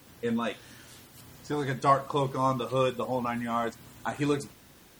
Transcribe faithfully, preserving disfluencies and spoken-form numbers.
And, like, see, like a dark cloak on, the hood, the whole nine yards. Uh, he looks